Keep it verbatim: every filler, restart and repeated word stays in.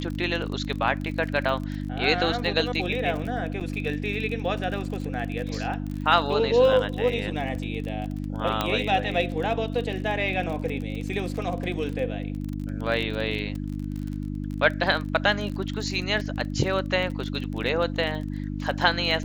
छुट्टी ले लो, उसके बाद टिकट कटाओ। ये तो उसने गलती की रहा हूँ ना कि उसकी गलती थी, लेकिन बहुत ज्यादा उसको सुना दिया थोड़ा। हाँ वो नहीं सुनाना चाहिए, वो नहीं सुनाना चाहिए था। और यही बात है भाई, थोड़ा बहुत तो चलता रहेगा नौकरी में, इसीलिए उसको नौकरी बोलते हैं भाई। वही वही बट पता नहीं, कुछ कुछ सीनियर्स अच्छे होते हैं, कुछ कुछ बुरे होते हैं, पता नहीं।